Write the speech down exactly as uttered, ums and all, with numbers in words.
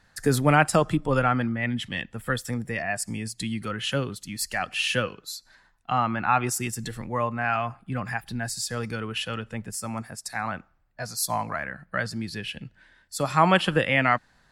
Because when I tell people that I'm in management, the first thing that they ask me is, do you go to shows? Do you scout shows? Um, and obviously, it's a different world now. You don't have to necessarily go to a show to think that someone has talent as a songwriter or as a musician. So how much of the A and R